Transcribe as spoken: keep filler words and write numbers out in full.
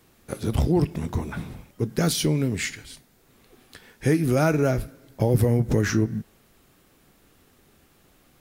ازت خورد میکنم، با دست اون نمیشکست. هی ور رفت. آقا فرمود پاشو